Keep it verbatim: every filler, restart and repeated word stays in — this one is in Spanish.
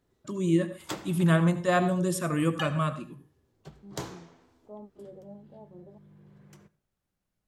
tu vida y finalmente darle un desarrollo pragmático.